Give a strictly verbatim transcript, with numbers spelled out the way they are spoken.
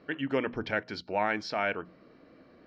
Aren't you going to protect his blind side or